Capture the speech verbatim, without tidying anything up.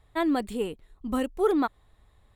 मध्ये भरपूर मा